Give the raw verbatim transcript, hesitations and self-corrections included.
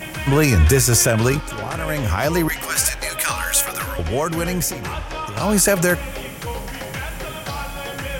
Assembly and disassembly to honoring highly requested new colors for the award-winning seating. They always have their